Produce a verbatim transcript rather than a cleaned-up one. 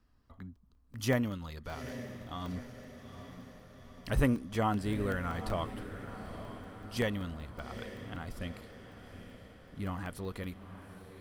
genuinely about it. Um, I think John Ziegler and I talked genuinely about it, and I think you don't have to look any